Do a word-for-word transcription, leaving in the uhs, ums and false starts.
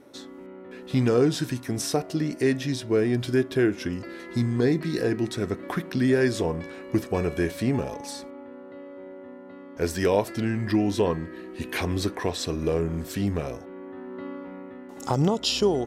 He knows if he can subtly edge his way into their territory, he may be able to have a quick liaison with one of their females. As the afternoon draws on, he comes across a lone female. I'm not sure